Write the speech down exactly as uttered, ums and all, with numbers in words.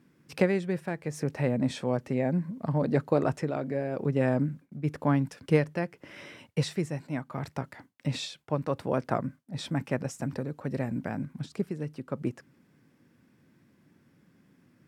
Kevésbé felkészült helyen is volt ilyen, ahol gyakorlatilag ugye bitcoint kértek, és fizetni akartak. És pont ott voltam, és megkérdeztem tőlük, hogy rendben, most kifizetjük a bitcoint.